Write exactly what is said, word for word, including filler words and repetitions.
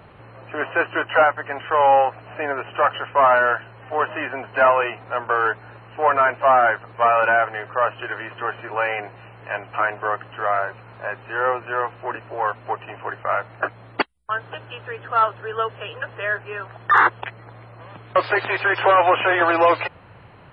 To assist with traffic control, scene of the structure fire, Four Seasons Deli, number four nine five Violet Avenue, cross street of East Dorsey Lane and Pine Brook Drive at zero zero four four, fourteen forty-five. On sixty-three twelve, relocating to Fairview. sixty-three twelve will show you relocate.